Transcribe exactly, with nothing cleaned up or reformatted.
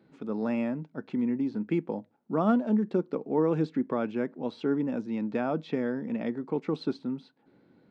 for the land, our communities, and people. Ron undertook the Oral History Project while serving as the endowed chair in agricultural systems